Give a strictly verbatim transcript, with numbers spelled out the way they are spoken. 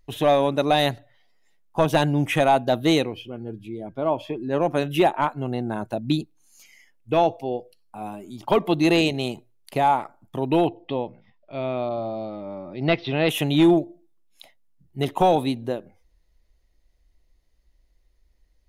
Ursula von der Leyen cosa annuncerà davvero sull'energia, però l'Europa Energia A non è nata. B, dopo uh, il colpo di reni che ha prodotto uh, il Next Generation E U nel Covid,